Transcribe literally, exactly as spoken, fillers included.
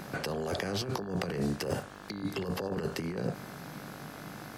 Tant la casa com aparenta, i la pobra tia...